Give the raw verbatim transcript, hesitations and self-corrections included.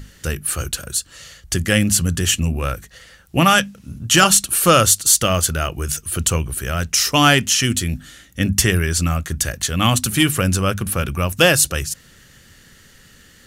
date photos to gain some additional work. When I just first started out with photography, I tried shooting interiors and architecture and asked a few friends if I could photograph their space.